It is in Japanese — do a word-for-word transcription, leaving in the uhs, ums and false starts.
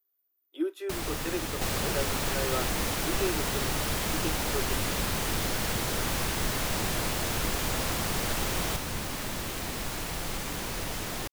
YouTube とテレビとの最大の違いは、見ている人の意識的距離です。